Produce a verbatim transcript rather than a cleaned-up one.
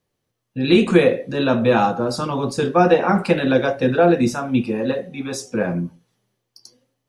Reliquie della beata sono conservate anche nella cattedrale di San Michele di Veszprém.